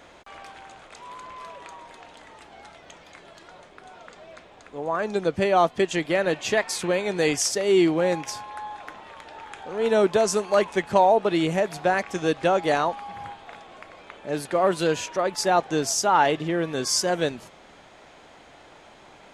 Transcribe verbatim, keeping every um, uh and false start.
The wind and the payoff pitch again, a check swing, and they say he wins. Marino doesn't like the call, but he heads back to the dugout as Garza strikes out this side here in the seventh.